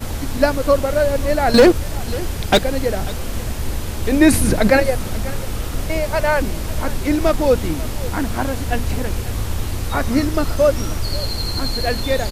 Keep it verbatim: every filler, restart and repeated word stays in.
islaama torbarra ilaalle akkana jedha innis akkana jedha ee anaan ilma kooti an har'a si dhalcheera ati ilma kooti as dhalcheera